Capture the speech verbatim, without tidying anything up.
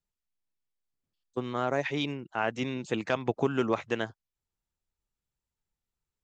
كنا رايحين قاعدين في الكامب كله لوحدنا.